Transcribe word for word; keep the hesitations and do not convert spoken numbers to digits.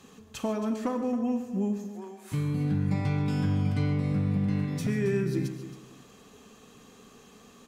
Toil and trouble, woof, woof, woof. Tears